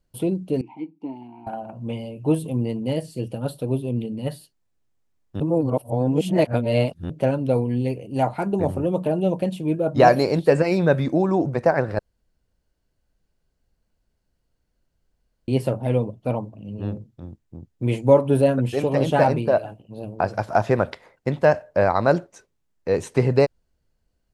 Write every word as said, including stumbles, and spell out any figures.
وصلت لحتة من جزء من الناس، التمست جزء من الناس كلهم رفعوا مش نكماء الكلام ده، واللي لو حد موفر لهم الكلام ده ما كانش بيبقى يعني انت بنفس زي ما بيقولوا بتاع الغد. كويسة وحلوة ومحترمة يعني. مش برضو زي مش انت شغل انت شعبي انت يعني زي ما أف- بيقولوا. أف- افهمك. انت آه، عملت آه، استهداف